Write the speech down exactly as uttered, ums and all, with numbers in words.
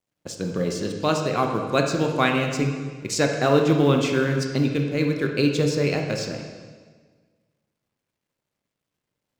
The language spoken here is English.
than braces. Plus, they offer flexible financing, accept eligible insurance, and you can pay with your H S A F S A.